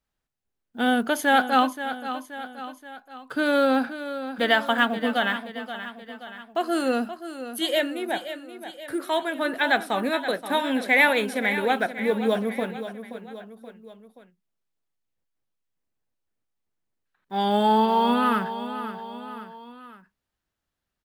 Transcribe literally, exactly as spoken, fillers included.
เออก็เสือเอาคือเดี๋ยวเดี๋ยวขอถามของคุณก่อนนะก็คือ จี เอ็ม นี่แบบคือเขาเป็นคนอันดับสองที่มาเปิดช่องชาแนลเองใช่ไหมหรือว่าแบบรวมรวมทุกคนอ๋อ